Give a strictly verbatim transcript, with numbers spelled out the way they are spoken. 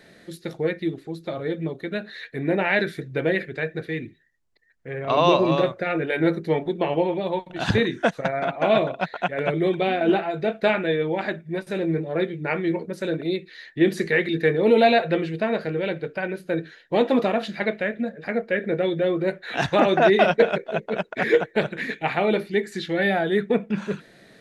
وسط اخواتي وفي وسط قرايبنا وكده، ان انا عارف الذبايح بتاعتنا فين. آه، اقول اه لهم ده اه بتاعنا، لان انا كنت موجود مع بابا بقى هو بيشتري فا اه يعني اقول لهم بقى لا ده بتاعنا. واحد مثلا من قرايبي ابن عمي يروح مثلا ايه يمسك عجل تاني، اقول له لا لا ده مش بتاعنا، خلي بالك ده بتاع الناس تاني. وانت ما تعرفش الحاجه بتاعتنا، الحاجه بتاعتنا ده وده وده واقعد ايه احاول افليكس شويه عليهم